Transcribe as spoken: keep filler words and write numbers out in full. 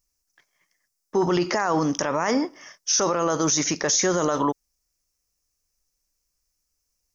Publicà un treball sobre la dosificació de la glucosa.